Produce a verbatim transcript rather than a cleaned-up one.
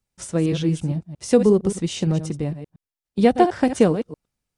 в своей жизни, все было посвящено тебе. Я так хотел,